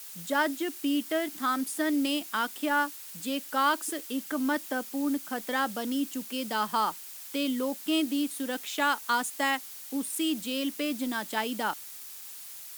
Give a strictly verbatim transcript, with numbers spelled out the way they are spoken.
जज Peter Thompson ने आखेआ जे काक्स इक म्हत्तवपूर्ण खतरा बनी चुके दा हा ते लोकें दी सुरक्षा आस्तै उस्सी जेल भेजना चाहिदा।